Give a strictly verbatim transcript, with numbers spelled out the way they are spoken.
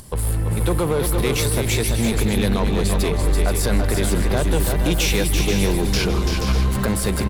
Итоговая встреча с общественниками Ленобласти, оценка результатов и чествование лучших. В конце